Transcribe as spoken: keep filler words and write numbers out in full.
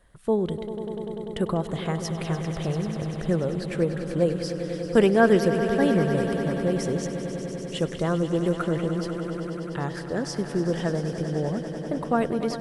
folded, took off the handsome counterpane and pillows trimmed with lace, putting others of the plainer make in their places, shook down the window curtains, asked us if we would have anything more, and quietly dismissed.